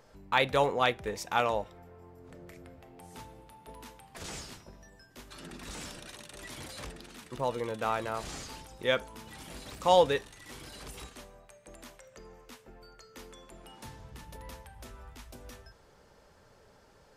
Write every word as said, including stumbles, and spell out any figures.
I don't like this at all. I'm probably gonna die now. Yep. Called it.